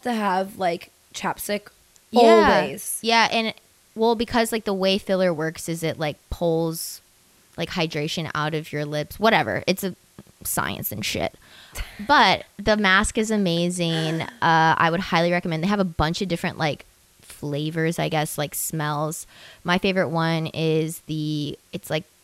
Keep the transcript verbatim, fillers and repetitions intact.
to have like chapstick yeah. always. Yeah, and well, because like the way filler works is it like pulls like hydration out of your lips. Whatever, it's a science and shit. But the mask is amazing. Uh, I would highly recommend. They have a bunch of different like flavors, I guess, like smells. My favorite one is the. It's like